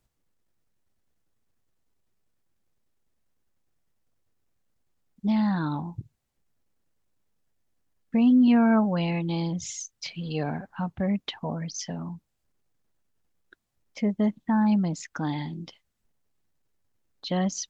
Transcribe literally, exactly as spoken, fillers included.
Now, bring your awareness to your upper torso, to the thymus gland, just